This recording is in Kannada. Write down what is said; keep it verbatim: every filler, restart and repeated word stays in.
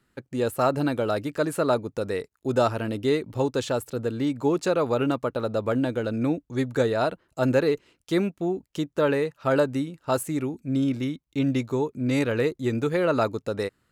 ಶಕ್ತಿಯ ಸಾಧನಗಳಾಗಿ ಕಲಿಸಲಾಗುತ್ತದೆ ಉದಾಹರಣೆಗೆ ಭೌತಶಾಸ್ತ್ರದಲ್ಲಿ ಗೋಚರ ವರ್ಣಪಟಲದ ಬಣ್ಣಗಳನ್ನು ವಿಬ್ಗಯಾರ್, ಅಂದರೆ ಕೆಂಪು, ಕಿತ್ತಳೆ, ಹಳದಿ, ಹಸಿರು, ನೀಲಿ, ಇಂಡಿಗೊ, ನೇರಳೆ ಎಂದು ಹೇಳಲಾಗುತ್ತದೆ.